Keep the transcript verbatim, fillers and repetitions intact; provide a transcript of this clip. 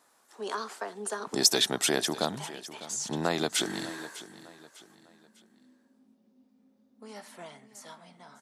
Jesteśmy przyjaciółkami? Najlepszymi.